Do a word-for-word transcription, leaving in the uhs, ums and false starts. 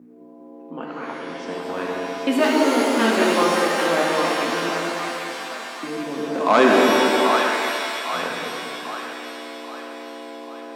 Might not happen the same way. Is that what it's kind of I would.